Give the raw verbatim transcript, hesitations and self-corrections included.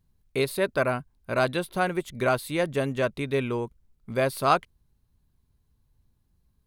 ਇਸੇ ਤਰ੍ਹਾਂ ਰਾਜਸਥਾਨ ਵਿੱਚ ਗ੍ਰਾਸੀਆ ਜਨਜਾਤੀ ਦੇ ਲੋਕ ਵੈਸਾਖ